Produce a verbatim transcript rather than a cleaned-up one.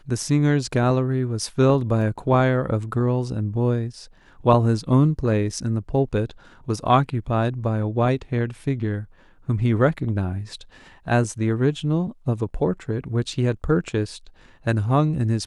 The singer's gallery was filled by a choir of girls and boys, while his own place in the pulpit was occupied by a white-haired figure, whom he recognized as the original of a portrait which he had purchased and hung in his